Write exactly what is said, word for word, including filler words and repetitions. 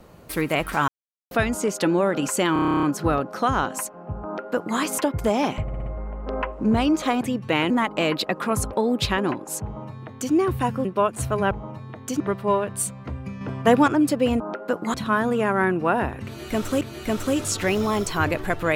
through their craft. The phone system already sounds world-class, but why stop there? Maintain the band that edge across all channels. Didn't our faculty bots for lab didn't reports? They want them to be in, but what highly our own work. Complete, complete streamlined target preparation.